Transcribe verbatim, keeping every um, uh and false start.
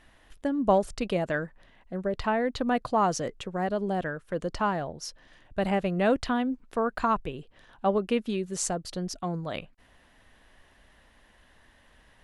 them both together and retired to my closet to write a letter for the tiles, but having no time for a copy, I will give you the substance only.